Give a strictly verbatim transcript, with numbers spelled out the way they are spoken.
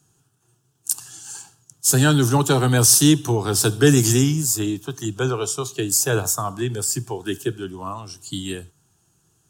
Seigneur, nous voulons te remercier pour cette belle Église et toutes les belles ressources qu'il y a ici à l'Assemblée. Merci pour l'équipe de louanges qui